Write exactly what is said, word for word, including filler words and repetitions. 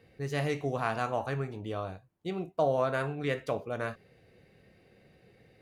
ไม่ใช่ให้กูหาทางออกให้มึงอย่างเดียวอะนี่มึงโตแล้วนะมึงเรียนจบแล้วนะ